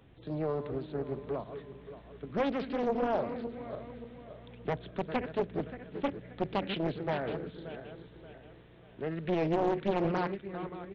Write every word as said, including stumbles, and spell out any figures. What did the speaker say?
Signor preserve blood, the greatest in the world, that's protected with thick protectionist barriers. Let it be a European mark